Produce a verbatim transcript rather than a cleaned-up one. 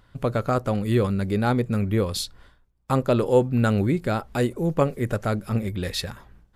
Pagkakataong iyon na ginamit ng Diyos ang kaloob ng wika ay upang itatag ang iglesia.